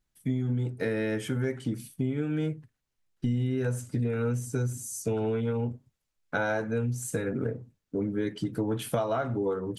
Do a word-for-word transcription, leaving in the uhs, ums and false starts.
Filme, é, deixa eu ver aqui. Filme que as crianças sonham. Adam Sandler. Vamos ver aqui que eu vou te falar agora.